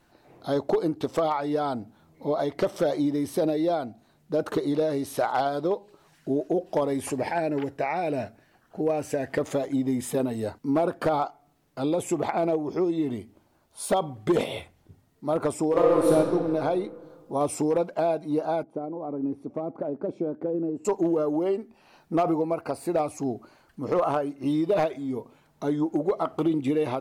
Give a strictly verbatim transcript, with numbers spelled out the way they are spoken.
ay ku intifaacayaan oo ay ka faa'iideysanayaan dadka ilaahay sacaado uu u qoray subxaanahu wa tacaala kuwaasaa ka faa'iideysanaya marka Allah subxaanahu wuxuu yidhi sabbix marka suuraddan saan ognahay waa suurad aad iyo aad saan u aragnay sifaadka ay ka sheekaynayso u waaweyn nabigu marka sidaasuu muxuu ahay ciidaha iyo ayuu ugu aqrin jiray